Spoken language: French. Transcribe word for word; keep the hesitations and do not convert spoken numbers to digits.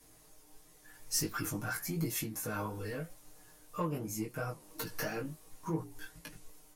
Ces prix font partie des Filmfare Awards organisés par The Time Group.